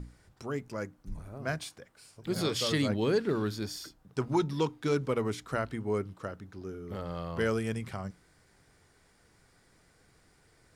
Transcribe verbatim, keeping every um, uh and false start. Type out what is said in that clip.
break like wow. matchsticks. Was this a shitty like, wood or was this? The wood looked good, but it was crappy wood and crappy glue. Oh. Barely any con.